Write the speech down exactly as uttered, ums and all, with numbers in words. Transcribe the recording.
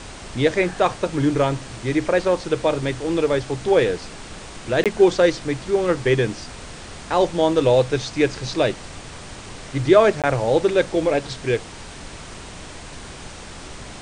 nege en tagtig miljoen rand deur die Vrystaatse Departement Onderwys voltooi is, bly die koshuis met tweehonderd beddens elf maande later steeds gesluit. Die D A het herhaaldelik kommer uitgespreek